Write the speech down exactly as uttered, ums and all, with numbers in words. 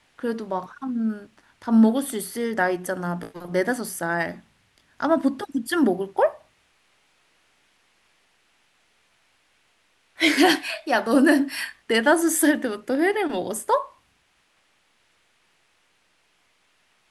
그래도 막 한, 밥 먹을 수 있을 나이 있잖아. 막 네다섯 살. 아마 보통 그쯤 먹을걸? 야, 너는 네다섯 살 때부터 회를 먹었어?